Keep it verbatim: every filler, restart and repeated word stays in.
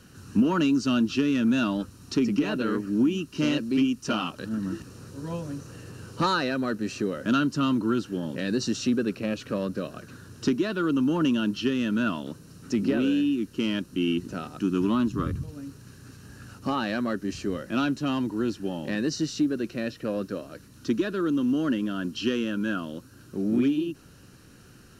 Mornings on J M L. Together, Together we can't, can't be top. top. We're rolling. Hi, I'm Art Bashur. And I'm Tom Griswold. And this is Sheba the Cash Call Dog. Together in the morning on J M L. Together we can't be top. Do the lines right. Hi, I'm Art Bashur. And I'm Tom Griswold. And this is Sheba the Cash Call Dog. Together in the morning on J M L. We...